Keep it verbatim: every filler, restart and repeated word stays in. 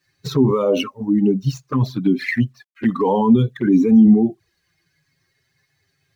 Les sauvages ont une distance de fuite plus grande que les animaux.